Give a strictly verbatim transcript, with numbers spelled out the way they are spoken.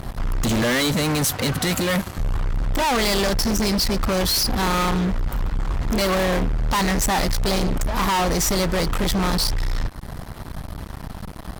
Did you learn anything in, in particular? Probably lots of things, because um, there were panels that explained how they celebrate Christmas